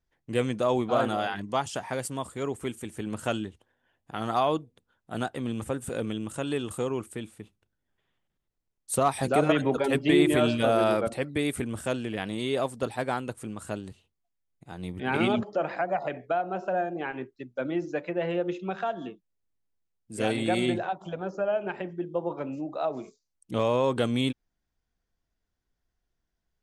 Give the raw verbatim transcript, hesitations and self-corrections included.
جامد قوي بقى. انا ايوه. يعني بعشق حاجه اسمها خيار وفلفل في المخلل. يعني انا اقعد انقي من المفلفل من المخلل الخيار والفلفل. صح ده كده. انت بيبقوا بتحب ايه جامدين في يا اسطى، ال بيبقوا. بتحب ايه في المخلل؟ يعني ايه افضل حاجه عندك في المخلل؟ يعني بت- يعني ايه انا ال- اكتر حاجه احبها مثلا يعني بتبقى مزه كده، هي مش مخلل. زي يعني جنب ايه؟ الاكل مثلا احب البابا غنوج قوي. اه جميل.